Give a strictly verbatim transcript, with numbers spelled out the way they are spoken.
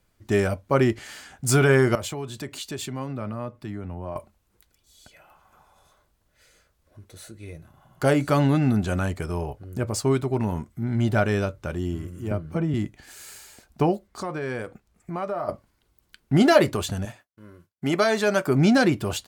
でやっぱりズレが生じてきてしまうんだなっていうのは、いやほんとすげえな。外観云々じゃないけど、うん、やっぱそういうところの乱れだったり、うん、やっぱりどっかでまだ身なりとしてね、うん、見栄えじゃなく身なりとし